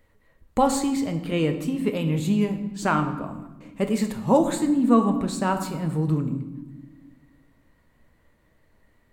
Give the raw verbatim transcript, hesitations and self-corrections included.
Passies en creatieve energieën samenkomen. Het is het hoogste niveau van prestatie en voldoening.